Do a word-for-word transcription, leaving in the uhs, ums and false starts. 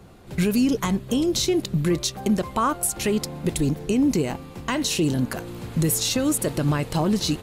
reveal an ancient bridge in the Palk Strait between India and Sri Lanka. This shows that the mythology